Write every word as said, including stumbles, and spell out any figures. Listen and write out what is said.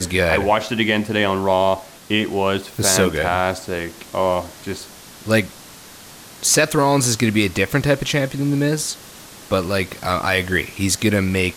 good. I watched it again today on Raw. It was fantastic. So oh, just like Seth Rollins is going to be a different type of champion than The Miz, but like uh, I agree, he's going to make